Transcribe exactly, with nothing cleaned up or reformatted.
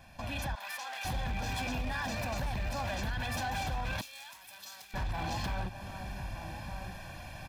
ピザもそれ全部気になる飛べる飛べなめさ人頭の中も